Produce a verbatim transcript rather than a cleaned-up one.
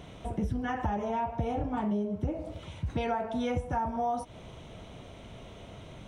Es una tarea permanente, pero aquí estamos